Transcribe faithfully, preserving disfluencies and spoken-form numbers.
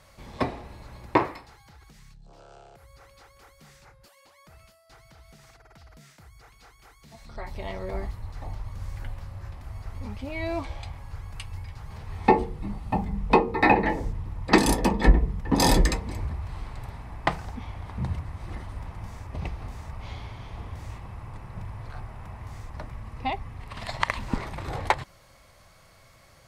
Cracking everywhere. Thank you. Okay.